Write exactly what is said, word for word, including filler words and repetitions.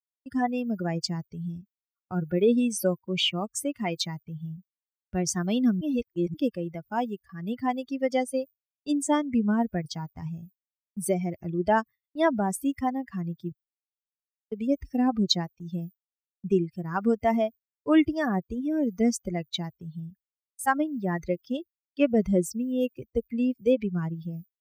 کھانے منگوائے جاتے ہیں اور بڑے ہی ذوق و شوق سے کھائے جاتے ہیں، پر سامعین ہم نے کہ کئی دفعہ یہ کھانے کھانے کی وجہ سے انسان بیمار پڑ جاتا ہے۔ زہر آلودہ یا باسی کھانا کھانے کی طبیعت خراب ہو جاتی ہے، دل خراب ہوتا ہے، الٹیاں آتی ہیں اور دست لگ جاتے ہیں۔ سامعین یاد رکھیں کہ بدہضمی ایک تکلیف دہ بیماری ہے